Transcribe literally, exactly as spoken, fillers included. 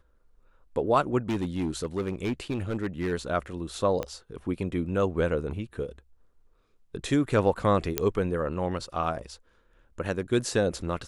But what would be the use of living eighteen hundred years after Lucullus if we can do no better than he could? The two Cavalcanti opened their enormous eyes, but had the good sense not to